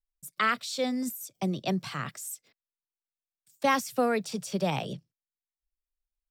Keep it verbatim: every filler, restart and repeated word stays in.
actions and the impacts. Fast forward to today.